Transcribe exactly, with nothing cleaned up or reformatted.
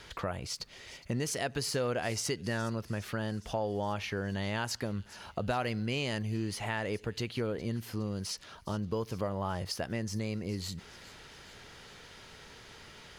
Christ. In this episode, I sit down with my friend Paul Washer and I ask him about a man who's had a particular influence on both of our lives. That man's name is